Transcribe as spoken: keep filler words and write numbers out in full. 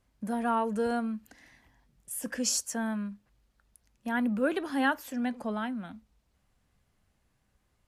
daraldım, sıkıştım. Yani böyle bir hayat sürmek kolay mı?